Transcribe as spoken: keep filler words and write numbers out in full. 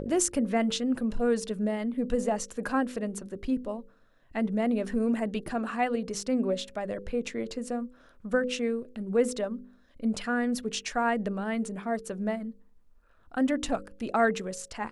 This convention composed of men who possessed the confidence of the people, and many of whom had become highly distinguished by their patriotism, virtue, and wisdom in times which tried the minds and hearts of men, undertook the arduous task